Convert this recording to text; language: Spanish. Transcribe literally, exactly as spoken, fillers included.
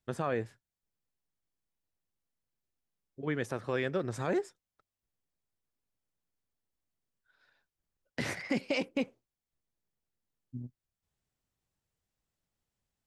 ¿No sabes? Uy, ¿me estás jodiendo? ¿No sabes?